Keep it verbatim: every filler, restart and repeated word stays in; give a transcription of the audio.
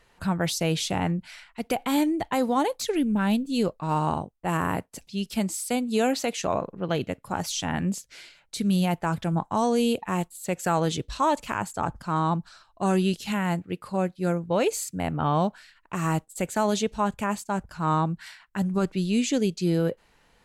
conversation. At the end, I wanted to remind you all that you can send your sexual related questions to me at D R Moali at sexology podcast dot com, or you can record your voice memo at sexology podcast dot com. And what we usually do